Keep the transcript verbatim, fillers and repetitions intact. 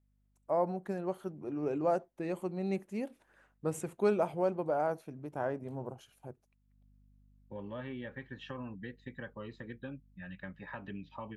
اه ممكن الواخد ال- الوقت ياخد مني كتير، بس في كل الاحوال ببقى قاعد في البيت عادي، ما بروحش في حته. والله هي فكرة الشغل من البيت فكرة كويسة جدا. يعني كان في حد من أصحابي